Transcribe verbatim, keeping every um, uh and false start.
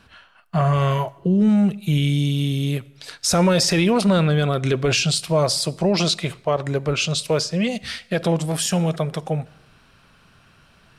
а, ум и самое серьезное, наверное, для большинства супружеских пар, для большинства семей, это вот во всем этом таком